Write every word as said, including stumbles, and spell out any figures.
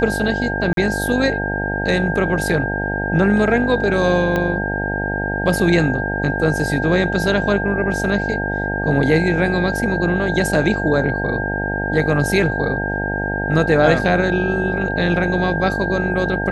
personajes también sube en proporción. No el mismo rango, pero va subiendo. Entonces, si tú vas a empezar a jugar con otro personaje, como ya hay rango máximo con uno, ya sabí jugar el juego. Ya conocí el juego. No te va claro. a dejar el, el rango más bajo con los otros personajes.